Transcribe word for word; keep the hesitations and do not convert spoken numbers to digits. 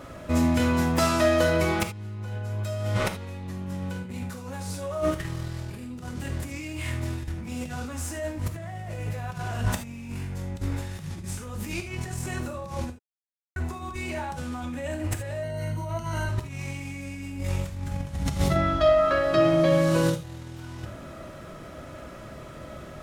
Mi corazón rinda ante ti, mi alma se entrega a ti, mis rodillas se doblan, cuerpo y alma me entrego a ti.